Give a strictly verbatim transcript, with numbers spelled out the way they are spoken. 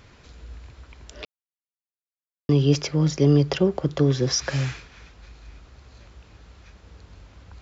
есть возле метро Кутузовская.